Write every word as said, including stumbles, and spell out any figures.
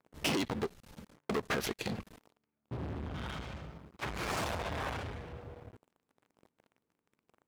capable of a perfect king.